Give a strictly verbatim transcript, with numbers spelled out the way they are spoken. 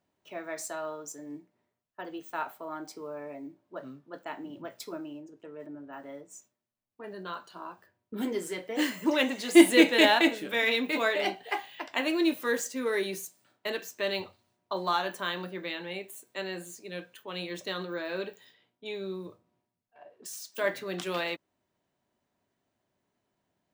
care of ourselves and how to be thoughtful on tour and what, mm. what that means, what tour means, what the rhythm of that is. When to not talk. When to zip it. When to just zip it up is very important. I think when you first tour, you end up spending a lot of time with your bandmates, and as, you know, twenty years down the road, you start to enjoy